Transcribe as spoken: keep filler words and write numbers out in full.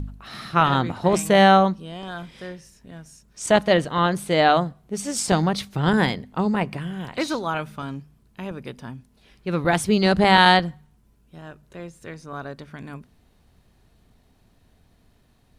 Um, wholesale. Yeah, there's, yes. Stuff that is on sale. This is so much fun. Oh, my gosh. It's a lot of fun. I have a good time. You have a recipe notepad. Yeah, there's there's a lot of different note.